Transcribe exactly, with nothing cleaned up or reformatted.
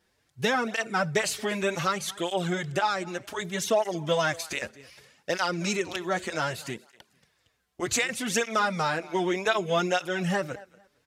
There I met my best friend in high school who had died in a previous automobile accident, and I immediately recognized him. Which answers in my mind, will we know one another in heaven?